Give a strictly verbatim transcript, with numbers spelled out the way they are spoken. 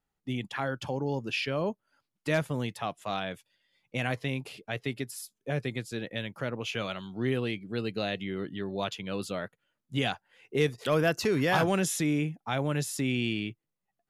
the entire total of the show, definitely top five. And I think I think it's I think it's an, an incredible show, and I'm really really glad you're you're watching Ozark. Yeah, if oh that too. Yeah, I want to see I want to see